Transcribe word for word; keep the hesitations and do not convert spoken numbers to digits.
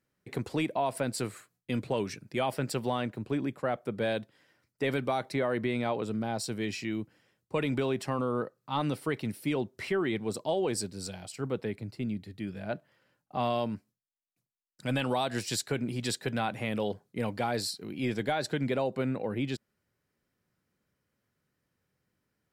a complete offensive implosion. The offensive line completely crapped the bed. David Bakhtiari being out was a massive issue. Putting Billy Turner on the freaking field, period, was always a disaster, but they continued to do that. Um, and then Rodgers just couldn't, he just could not handle, you know, guys, either the guys couldn't get open or he just